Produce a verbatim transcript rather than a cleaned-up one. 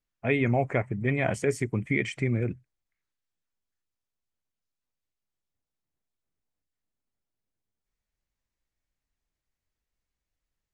اي موقع في الدنيا اساسي يكون فيه اتش تي ام ال.